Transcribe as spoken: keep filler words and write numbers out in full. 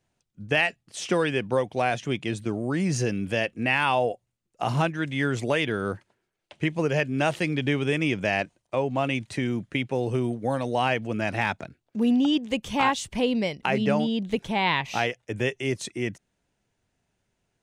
that story that broke last week is the reason that now, a hundred years later, people that had nothing to do with any of that owe money to people who weren't alive when that happened. We need the cash I, payment. I we don't, need the cash. I. The, it's it's.